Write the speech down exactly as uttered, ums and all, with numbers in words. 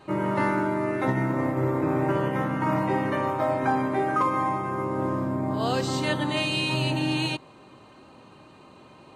عاشق